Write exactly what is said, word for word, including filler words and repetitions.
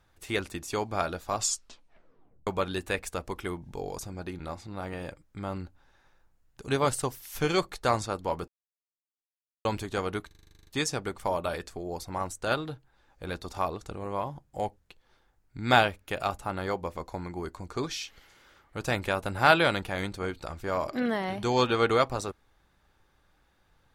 ett heltidsjobb här, eller fast. Jobbade lite extra på klubb och sen med innan sådana där grejer. Men och det var så fruktansvärt bra betalt. De tyckte jag var duktig, så jag blev kvar där i två år som anställd. Eller ett och ett halvt eller vad det var. Och märker att han har jobbat för att kommer gå i konkurs. Och jag tänker att den här lönen kan jag ju inte vara utan. För jag, då, det var då jag passade.